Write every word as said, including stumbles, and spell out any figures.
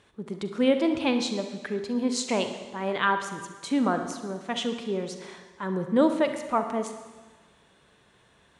With the declared intention of recruiting his strength by an absence of two months from official cares, and with no fixed purpose,